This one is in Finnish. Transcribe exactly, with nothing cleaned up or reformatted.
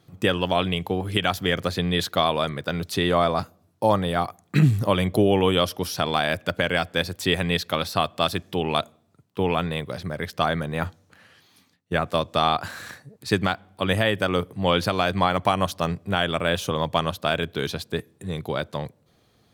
tietyllä tavalla niin kuin hidasvirtaisin niska-alue, mitä nyt siinä joella on. Ja olin kuullut joskus sellainen, että periaatteessa että siihen niskalle saattaa sitten tulla, tulla niin kuin esimerkiksi taimenia. Ja tota, sitten mä olin heitellyt, mulla oli sellainen, että mä aina panostan näillä reissuilla, mä panostan erityisesti, niin kuin, että on